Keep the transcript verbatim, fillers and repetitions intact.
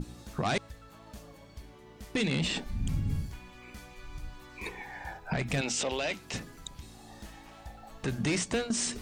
right? Finish. I can select the distance